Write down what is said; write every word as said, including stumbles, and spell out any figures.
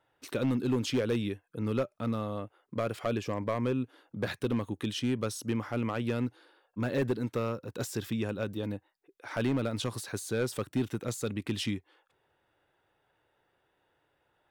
كأنه نقلن شي علي إنه لأ أنا بعرف حالي شو عم بعمل، بحترمك وكل شي، بس بمحل معين ما قادر أنت تأثر فيه هالقد. يعني حليمة لأن شخص حساس فكتير تتأثر بكل شي.